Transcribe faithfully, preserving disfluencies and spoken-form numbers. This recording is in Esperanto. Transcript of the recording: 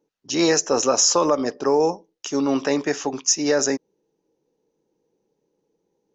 Ĝi estas la sola metroo, kiu nuntempe funkcias en